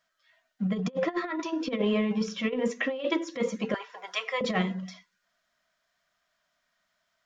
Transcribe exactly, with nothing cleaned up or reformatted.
The Decker Hunting Terrier Registry was created specifically for the Decker Giant.